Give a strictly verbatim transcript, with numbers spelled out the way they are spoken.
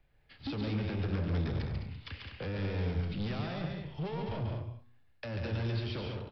som en af dem, der bliver meldt ind. Øh, jeg håber, at den er lige så sjov.